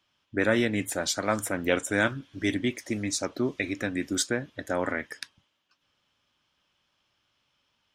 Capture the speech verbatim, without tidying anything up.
Beraien hitza zalantzan jartzean birbiktimizatu egiten dituzte, eta horrek.